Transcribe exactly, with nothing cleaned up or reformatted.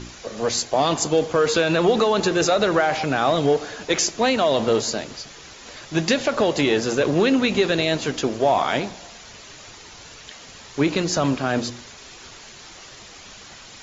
responsible person. And we'll go into this other rationale and we'll explain all of those things. The difficulty is, is that when we give an answer to why, we can sometimes